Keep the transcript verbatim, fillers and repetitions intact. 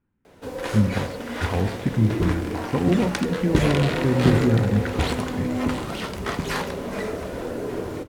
Und das Austicken von der Wasseroberfläche oder stellen wir hier einen Kraftwerk?